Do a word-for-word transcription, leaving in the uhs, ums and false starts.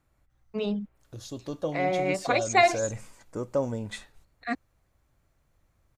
Me. Eu sou totalmente É, quais viciado em séries? série. Totalmente.